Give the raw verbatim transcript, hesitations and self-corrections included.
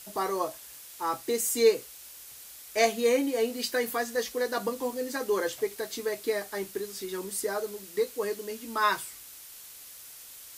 para a P C R N ainda está em fase da escolha da banca organizadora. A expectativa é que a empresa seja anunciada no decorrer do mês de março.